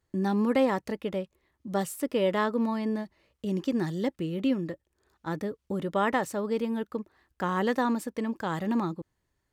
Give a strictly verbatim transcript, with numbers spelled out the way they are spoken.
നമ്മുടെ യാത്രക്കിടെ ബസ് കേടാകുമോയെന്ന് എനിക്ക് നല്ല പേടിയുണ്ട്; അത് ഒരുപാട് അസൗകര്യങ്ങൾക്കും കാലതാമസത്തിനും കാരണമാകും.